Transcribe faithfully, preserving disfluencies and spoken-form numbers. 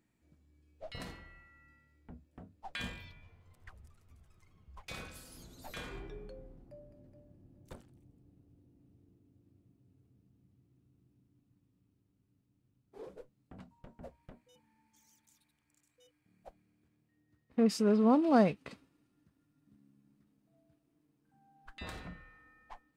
Okay, so there's one like